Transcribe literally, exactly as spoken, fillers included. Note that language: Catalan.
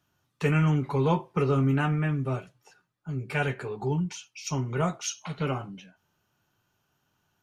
Tenen un color predominantment verd, encara que alguns són grocs o taronja.